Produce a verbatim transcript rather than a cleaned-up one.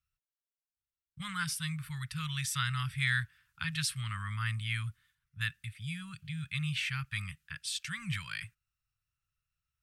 One last thing before we totally sign off here, I just want to remind you that if you do any shopping at Stringjoy,